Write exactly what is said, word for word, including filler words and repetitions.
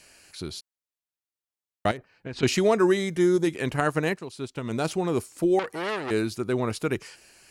taxes, right? And so she wanted to redo the entire financial system, and that's one of the four areas that they want to study.